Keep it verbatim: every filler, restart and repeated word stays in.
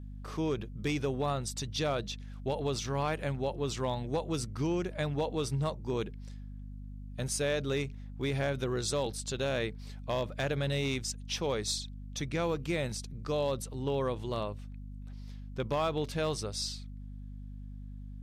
could be the ones to judge what was right and what was wrong, what was good and what was not good. And sadly, we have the results today of Adam and Eve's choice to go against God's law of love. The Bible tells us